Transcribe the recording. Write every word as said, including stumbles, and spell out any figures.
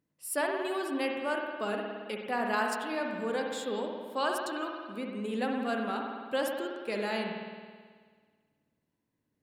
सन news network पर एकटा राष्ट्रीय भोरक show first look with Neelam Verma प्रस्तुत कयलनि।